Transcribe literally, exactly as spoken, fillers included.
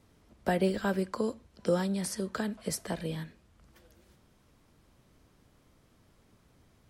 paregabeko dohaina zeukan eztarrian.